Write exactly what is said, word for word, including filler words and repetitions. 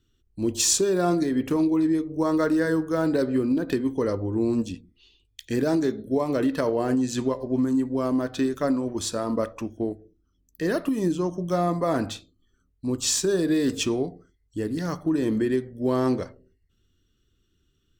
Mu kiseera ng'ebitongole by'eggwanga lya Uganda byonna tebikola bulungi era ng'eggwanga litawaanyizibwa obumenyi bw'amateeka n'obusambattuko. Era tuyinza okugamba nti mu kiseera ekyo yali akulembera eggwanga